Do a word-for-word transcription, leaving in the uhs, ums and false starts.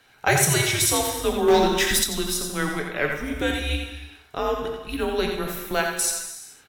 isolate yourself from the world and choose to live somewhere where everybody, um, you know, like reflects